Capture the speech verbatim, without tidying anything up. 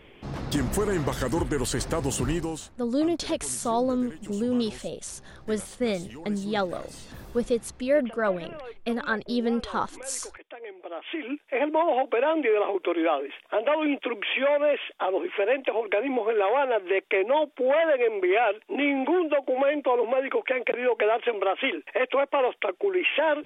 Quien fuera embajador de los Estados Unidos. The lunatic's solemn, gloomy face was thin and yellow, with its beard growing in uneven tufts. Brasil es el modus operandi de las autoridades. Han dado instrucciones a los diferentes organismos en La Habana de que no pueden enviar ningún documento a los médicos que han querido quedarse en Brasil. Esto es para obstaculizar